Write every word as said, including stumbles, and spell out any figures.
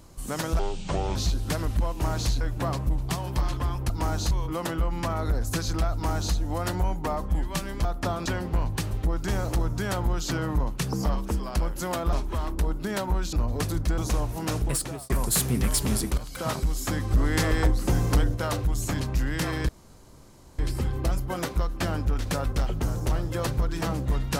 Let me like shit, let me pop my shit, baku. My shit, love me, love my rest. Say she like my shit, want more baku. I can't drink bon. Odin, Odin, Boshero. Exclusive to spin x music dot com. That pussy grapes, make that pussy drip. Dance on the cocky and do dada. Mind your body and go down.